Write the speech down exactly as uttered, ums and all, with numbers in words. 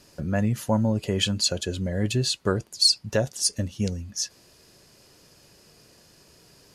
at many formal occasions such as marriages, births, deaths, and healings.